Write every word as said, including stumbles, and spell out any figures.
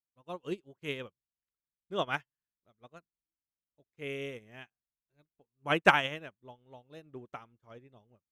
เราก็เฮ้ยโอเคแบบนึกออกไหมแบบเราก็โอเคอย่างเงี้ยงั้นผมไว้ใจให้แบบลองลองเล่นดูตามชอยซ์ที่น้องแบบ